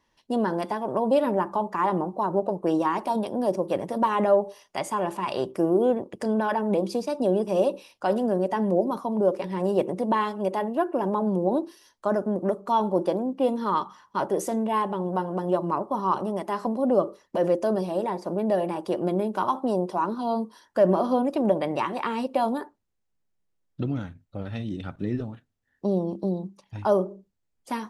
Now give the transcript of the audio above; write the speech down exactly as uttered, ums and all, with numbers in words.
Nhưng mà người ta cũng đâu biết rằng là con cái là món quà vô cùng quý giá cho những người thuộc giới tính thứ ba đâu. Tại sao là phải cứ cân đo đong đếm suy xét nhiều như thế? Có những người người ta muốn mà không được, chẳng hạn như giới tính thứ ba, người ta rất là mong muốn có được một đứa con của chính riêng họ, họ tự sinh ra bằng bằng bằng dòng máu của họ, nhưng người ta không có được. Bởi vì tôi mới thấy là sống trên đời này kiểu mình nên có góc nhìn thoáng hơn, cởi mở hơn, nói chung đừng đánh giá với ai hết trơn á. Đúng rồi, tôi thấy gì hợp lý luôn á. Ừ, ừ, Đây, ừ. Sao?